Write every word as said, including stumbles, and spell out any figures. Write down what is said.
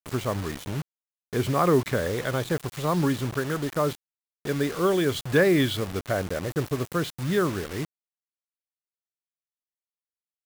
for some reason, is not okay. And I say for, for some reason, Premier, because in the earliest days of the pandemic, and for the first year really,